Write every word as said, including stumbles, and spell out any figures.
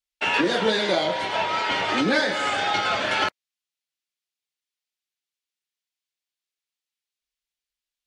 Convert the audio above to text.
We are playing that. Next.